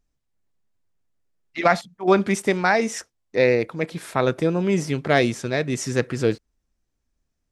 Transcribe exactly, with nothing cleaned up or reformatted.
Eu acho que o One Piece tem mais. É, como é que fala? Tem um nomezinho pra isso, né? Desses episódios.